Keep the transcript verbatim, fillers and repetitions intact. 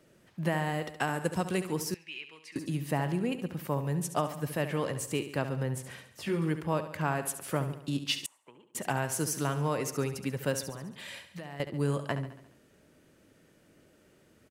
that uh, the public will soon be able to evaluate the performance of the federal and state governments through report cards from each state. Uh, so Selangor is going to be the first one that will un